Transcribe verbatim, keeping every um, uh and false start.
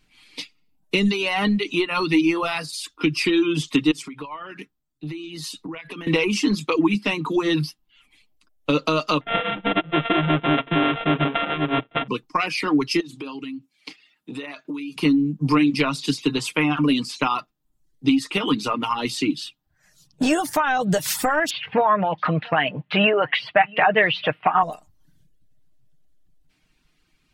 In the end, you know, the U S could choose to disregard these recommendations, but we think with a, a, a public pressure, which is building, that we can bring justice to this family and stop these killings on the high seas. You filed the first formal complaint. Do you expect others to follow?